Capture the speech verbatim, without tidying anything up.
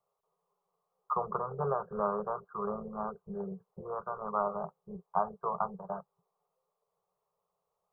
Comprende las laderas sureñas de Sierra Nevada y Alto Andarax.